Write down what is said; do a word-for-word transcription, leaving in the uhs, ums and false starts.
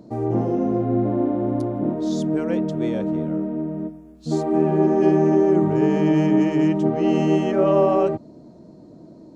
Spirit, we are here. Spirit, we are here.